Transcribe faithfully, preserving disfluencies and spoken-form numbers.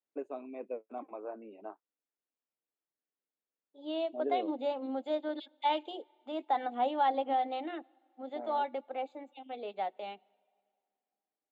Song में तो इतना मजा नहीं है ना। ये समझ पता रहे है हो? मुझे मुझे जो लगता है कि ये तन्हाई वाले गाने ना मुझे तो हाँ। और डिप्रेशन से में ले जाते हैं।